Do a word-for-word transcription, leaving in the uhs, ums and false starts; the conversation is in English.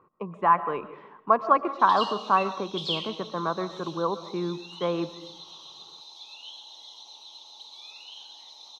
Exactly. Much like a child will try to take advantage of their mother's goodwill to, say,